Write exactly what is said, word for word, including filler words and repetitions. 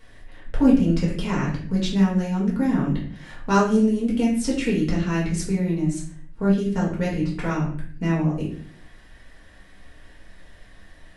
pointing to the cat, which now lay on the ground, while he leaned against a tree to hide his weariness, for he felt ready to drop, now all the